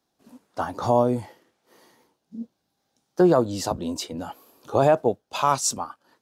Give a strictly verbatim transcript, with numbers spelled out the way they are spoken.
大概都有二十年前啦。佢係一部 Plasma